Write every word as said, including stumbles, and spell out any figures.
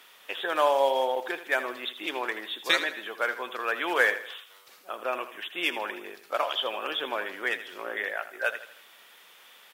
E sono, questi hanno gli stimoli, sicuramente sì. Giocare contro la Juve avranno più stimoli, però insomma noi siamo in Juventus, non è che al di là di